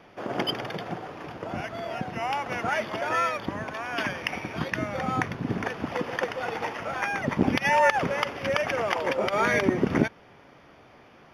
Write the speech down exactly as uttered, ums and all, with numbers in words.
Excellent job, everybody. Nice job. All right. Nice job. Let's give everybody a clap. See you in San Diego. All right.